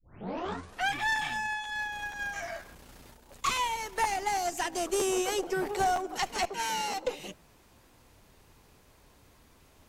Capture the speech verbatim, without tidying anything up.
É, beleza, Deni, hein, Turcão?